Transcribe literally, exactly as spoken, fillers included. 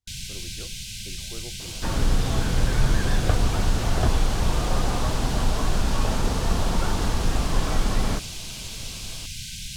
proveyó el juego